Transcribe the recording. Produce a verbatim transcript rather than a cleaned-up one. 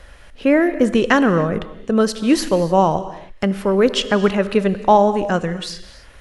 Here is the aneroid, the most useful of all, and for which I would have given all the others.